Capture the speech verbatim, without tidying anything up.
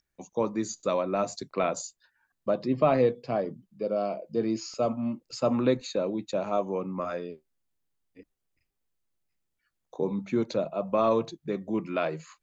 Of course, this is our last class. But if I had time, there are there is some some lecture which I have on my computer about the good life.